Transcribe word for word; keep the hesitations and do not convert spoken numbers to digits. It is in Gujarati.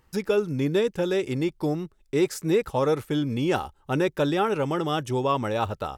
મ્યુઝિકલ નિનય થલે ઇનિક્કુમ એક સ્નેક હોરર ફિલ્મ નિયા અને કલ્યાણ રમણમાં જોવા મળ્યા હતા.